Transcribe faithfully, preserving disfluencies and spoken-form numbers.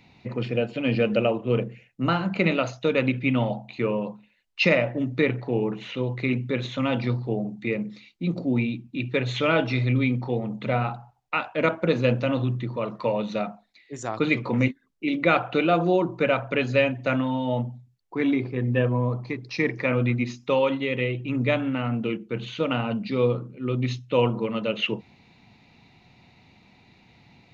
in considerazione già dall'autore, ma anche nella storia di Pinocchio c'è un percorso che il personaggio compie, in cui i personaggi che lui incontra ah, rappresentano tutti qualcosa. Esatto. Così come il gatto e la volpe rappresentano quelli che, devono, che cercano di distogliere, ingannando il personaggio, lo distolgono dal suo